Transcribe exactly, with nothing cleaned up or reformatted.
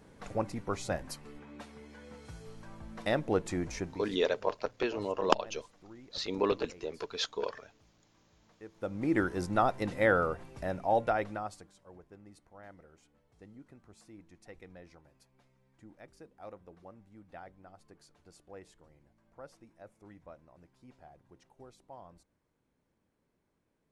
twenty percent. Amplitude should be... Colliere porta appeso un orologio, simbolo del tempo che scorre. If the meter is not in error and all diagnostics are within these parameters, then you can proceed to take a measurement. To exit out of the OneView Diagnostics display screen, press the F three button on the keypad, which corresponds